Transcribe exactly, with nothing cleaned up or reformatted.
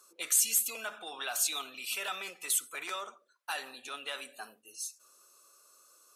existe una población ligeramente superior al millón de habitantes.